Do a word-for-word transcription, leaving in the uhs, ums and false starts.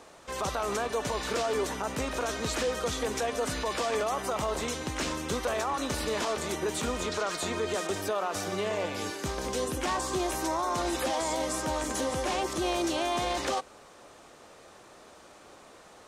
fatalnego pokroju, a ty pragniesz tylko świętego spokoju. O co chodzi? Tutaj o nic nie chodzi, lecz ludzi prawdziwych jakby coraz mniej. Gdy zgaśnie słońce, gdy pęknie niebo.